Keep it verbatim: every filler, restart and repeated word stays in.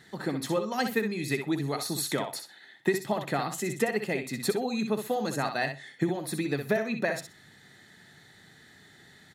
Welcome to A Life in Music with Russell Scott. This podcast is dedicated to all you performers out there who want to be the very best